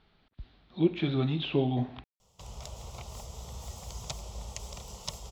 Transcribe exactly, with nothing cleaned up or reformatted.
Лучше звонить Солу.